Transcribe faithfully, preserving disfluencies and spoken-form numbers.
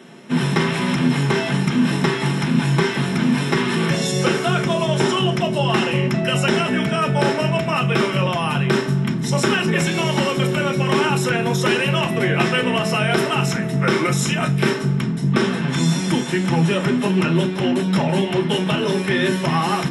Spettacolo solo popolare, casacati un capo proprio parte con galari. Se spes che si notano per queste parolacce, non sei dei nostri, attendono la saia strasse, per le siacche. Tutti pronti al ritornello con un coro molto bello che fa